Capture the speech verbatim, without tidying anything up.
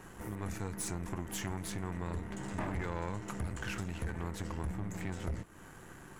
Nummer vierzehn, Produktionszielnummer New York, Bandgeschwindigkeit neunzehn Komma fünf, vierundzwanzig